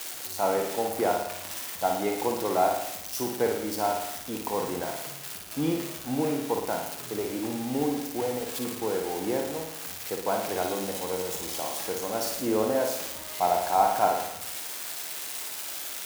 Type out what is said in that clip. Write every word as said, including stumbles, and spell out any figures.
saber confiar, también controlar, supervisar y coordinar. Y muy importante, elegir un muy buen equipo de gobierno que pueda entregar los mejores resultados, personas idóneas para cada cargo.